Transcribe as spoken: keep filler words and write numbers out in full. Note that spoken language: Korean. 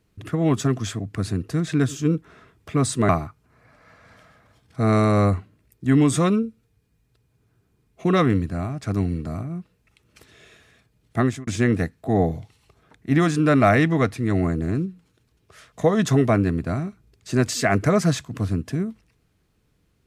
표본 오차는 구십오 퍼센트, 신뢰 수준 플러스 마이너스. 어, 유무선 혼합입니다. 자동응답. 방식으로 진행됐고, 의료진단 라이브 같은 경우에는 거의 정반대입니다. 지나치지 않다가 사십구 퍼센트,